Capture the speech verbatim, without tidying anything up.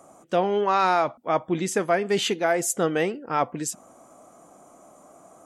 Então a, a polícia vai investigar isso também. A polícia